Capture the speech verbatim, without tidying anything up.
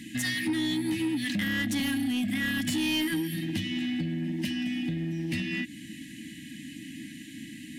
Don't know what I'd do without you.